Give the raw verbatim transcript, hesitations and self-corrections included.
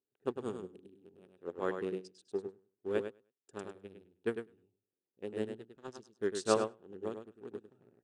The hard days, so wet, tiring, and dirty, and then it deposits herself on the rug before the fire.